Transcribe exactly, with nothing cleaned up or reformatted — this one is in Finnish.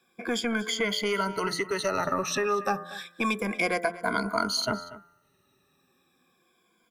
kysymyksiä Sheilan tulisi kysellä Russellilta ja miten edetä tämän kanssa.